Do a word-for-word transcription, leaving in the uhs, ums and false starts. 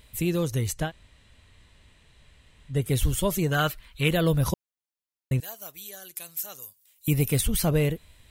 convencidos de estar de que su sociedad era lo mejor que la humanidad había alcanzado y de que su saber